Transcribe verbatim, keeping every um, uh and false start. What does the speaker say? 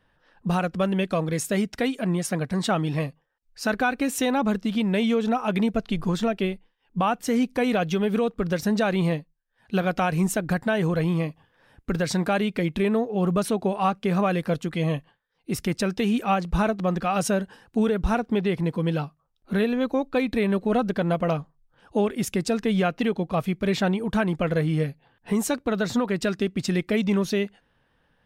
भारत बंद में कांग्रेस सहित कई अन्य संगठन शामिल हैं। सरकार के सेना भर्ती की नई योजना अग्निपथ की घोषणा के बाद से ही कई राज्यों में विरोध प्रदर्शन जारी हैं। लगातार हिंसक घटनाएं हो रही हैं। प्रदर्शनकारी कई ट्रेनों और बसों को आग के हवाले कर चुके हैं। इसके चलते ही आज भारत बंद का असर पूरे भारत में देखने को मिला। रेलवे को कई ट्रेनों को रद्द करना पड़ा और इसके चलते यात्रियों को काफी परेशानी उठानी पड़ रही है। हिंसक प्रदर्शनों के चलते पिछले कई दिनों से